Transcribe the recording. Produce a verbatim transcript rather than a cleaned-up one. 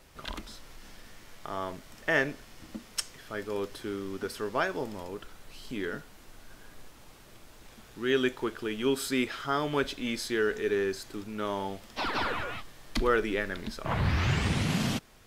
cons. Um, and if I go to the survival mode here, really quickly, you'll see how much easier it is to know where the enemies are.